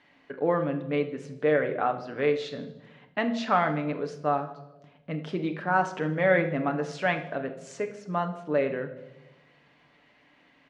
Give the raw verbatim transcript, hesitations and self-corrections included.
But Ormond made this very observation, and charming it was thought, and Kitty Craster married him on the strength of it six months later.